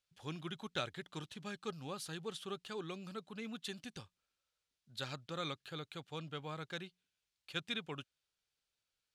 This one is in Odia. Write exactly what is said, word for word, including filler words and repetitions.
ଫୋନ୍‌ଗୁଡ଼ିକୁ ଟାର୍ଗେଟ୍ କରୁଥିବା ଏକ ନୂଆ ସାଇବର ସୁରକ୍ଷା ଉଲ୍ଲଙ୍ଘନକୁ ନେଇ ମୁଁ ଚିନ୍ତିତ, ଯାହା ଦ୍ୱାରା ଲକ୍ଷ ଲକ୍ଷ ଫୋନ୍ ବ୍ୟବହାରକାରୀ କ୍ଷତିରେ ପଡ଼ୁ